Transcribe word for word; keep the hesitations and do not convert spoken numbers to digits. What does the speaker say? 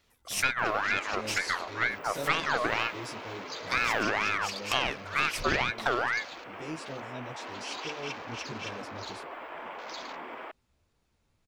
based on how much they spilled, which could have been as much as